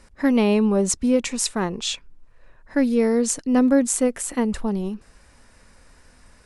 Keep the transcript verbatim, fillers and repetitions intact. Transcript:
Her name was Beatrice French. Her years numbered six and twenty.